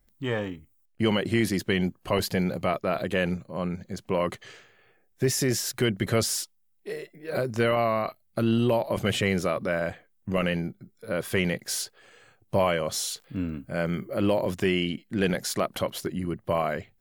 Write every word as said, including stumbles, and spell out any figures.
Yeah. Your mate Hughesy's been posting about that again on his blog. This is good because uh, there are a lot of machines out there running uh, Phoenix BIOS. Mm. Um, a lot of the Linux laptops that you would buy